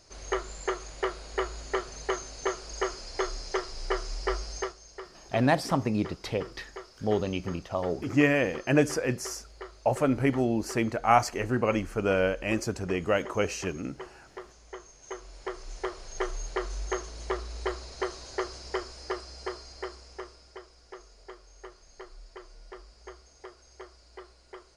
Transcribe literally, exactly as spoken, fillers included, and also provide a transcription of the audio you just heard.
And that's something you detect more than you can be told. Yeah, and it's it's often people seem to ask everybody for the answer to their great question.